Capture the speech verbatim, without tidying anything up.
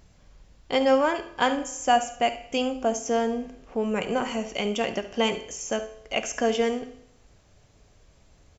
and The one unsuspecting person who might not have enjoyed the planned excursion